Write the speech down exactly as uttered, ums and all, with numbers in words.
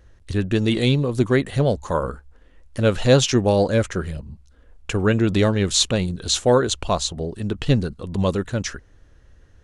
It had been the aim of the great Hamilcar and of Hasdrubal after him to render the army of Spain as far as possible independent of the mother country.